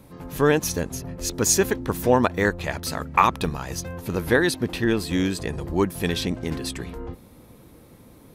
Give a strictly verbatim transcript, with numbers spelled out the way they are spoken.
For instance, specific Performa air caps are optimized for the various materials used in the wood finishing industry.